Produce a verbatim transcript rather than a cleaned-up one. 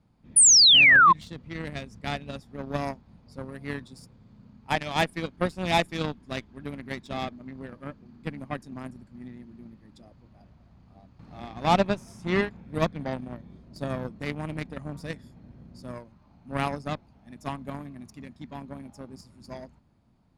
And our leadership here has guided us real well. So we're here just, I know, I feel, personally, I feel like we're doing a great job. I mean, we're getting the hearts and minds of the community, and we're doing a great job with that. Uh, a lot of us here grew up in Baltimore, so they want to make their home safe. So morale is up, and it's ongoing, and it's going to keep on going until this is resolved.